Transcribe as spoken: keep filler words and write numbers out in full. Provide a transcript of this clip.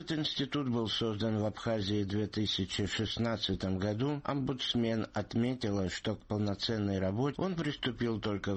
Этот институт был создан в Абхазии в две тысячи шестнадцатом году. Омбудсмен отметила, что к полноценной работе он приступил только